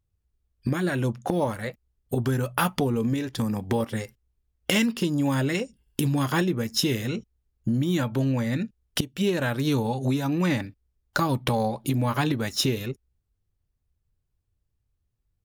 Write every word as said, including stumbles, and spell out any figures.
ma lalub kore obedo Apollo Milton Obote. En kinywale i mwaka alip acel mia abongwen ki piero aryo wi angwen ka oto i mwaka alip acel